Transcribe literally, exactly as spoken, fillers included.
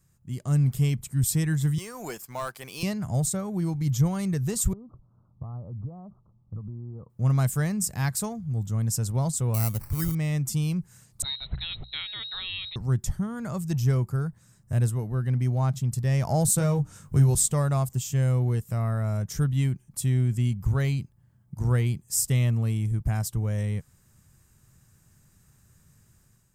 the Uncaped Crusaders Review with Mark and Ian. Also, we will be joined this week by a guest. It'll be one of my friends, Axel, will join us as well. So we'll have a three-man team. Return of the Joker. That is what we're going to be watching today. Also, we will start off the show with our uh, tribute to the great, great Stan Lee, who passed away